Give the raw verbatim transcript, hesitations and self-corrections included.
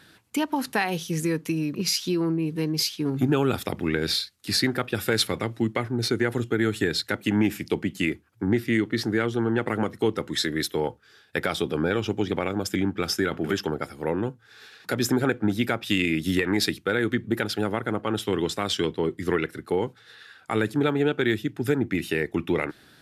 Τι από αυτά έχεις δει ότι ισχύουν ή δεν ισχύουν? Είναι όλα αυτά που λες. Και συν κάποια θέσφατα που υπάρχουν σε διάφορες περιοχές. Κάποιοι μύθοι τοπικοί. Μύθοι οι οποίοι συνδυάζονται με μια πραγματικότητα που έχει συμβεί στο εκάστοτε μέρος. Όπως για παράδειγμα στη λίμνη Πλαστήρα που βρίσκομαι κάθε χρόνο. Κάποια στιγμή είχαν πνιγεί κάποιοι γηγενείς εκεί πέρα, οι οποίοι μπήκαν σε μια βάρκα να πάνε στο εργοστάσιο το υδροηλεκτρικό. Αλλά εκεί μιλάμε για μια περιοχή που δεν υπήρχε κουλτούρα